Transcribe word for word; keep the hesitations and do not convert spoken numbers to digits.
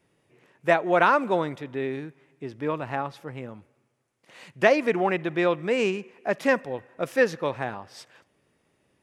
that what I'm going to do is build a house for Him. David wanted to build me a temple, a physical house.